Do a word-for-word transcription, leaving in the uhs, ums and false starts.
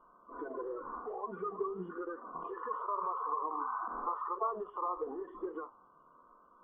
оны жөндеуіміз керек. Жеке шығармашылығым, басқада не сұрады, не істеп жатыр.